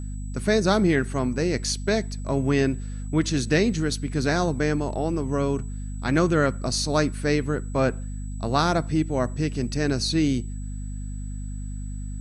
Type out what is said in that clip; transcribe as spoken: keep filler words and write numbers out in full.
The fans I'm hearing from, they expect a win, which is dangerous because Alabama on the road, I know they're a, a slight favorite, but a lot of people are picking Tennessee.